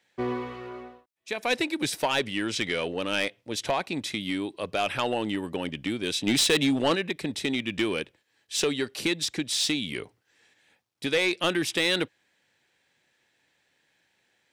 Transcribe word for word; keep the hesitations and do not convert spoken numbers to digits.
Jeff, I think it was five years ago when I was talking to you about how long you were going to do this, and you said you wanted to continue to do it so your kids could see you. Do they understand?